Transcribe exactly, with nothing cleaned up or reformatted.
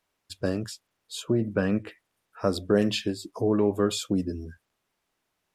banks, Swedbank has branches all over Sweden.